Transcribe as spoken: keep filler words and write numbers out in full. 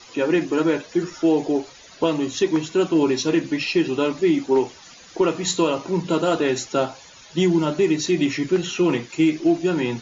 che avrebbero aperto il fuoco quando il sequestratore sarebbe sceso dal veicolo con la pistola puntata alla testa di una delle sedici persone che ovviamente